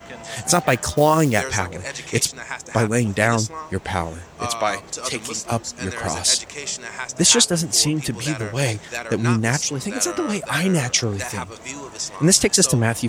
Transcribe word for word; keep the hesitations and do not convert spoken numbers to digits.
It's not by clawing at power. It's by laying down your power. It's by taking up your cross. This just doesn't seem to be the way that we naturally think. It's not the way I naturally think. And this takes us to Matthew